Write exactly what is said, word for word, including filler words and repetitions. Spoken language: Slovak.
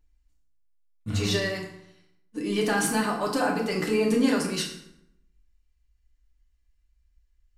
Mm. Čiže je tam snaha o to, aby ten klient nerozmýšľal.